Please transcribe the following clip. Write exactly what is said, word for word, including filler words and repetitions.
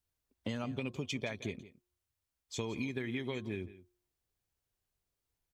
and I'm going to put you back in. So either you're going to